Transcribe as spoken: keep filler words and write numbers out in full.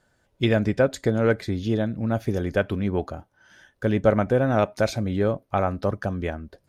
Identitats que no li exigiren una fidelitat unívoca, que li permeteren adaptar-se millor a l'entorn canviant.